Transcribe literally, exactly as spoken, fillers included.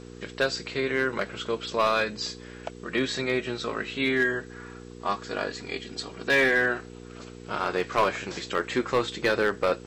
Shift desiccator, microscope slides, reducing agents over here, oxidizing agents over there. Uh, they probably shouldn't be stored too close together, but